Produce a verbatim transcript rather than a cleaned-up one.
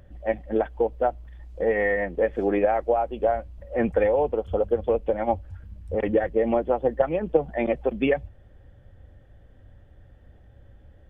en, en las costas eh, de seguridad acuática, entre otros, son los que nosotros tenemos, eh, ya que hemos hecho acercamientos en estos días.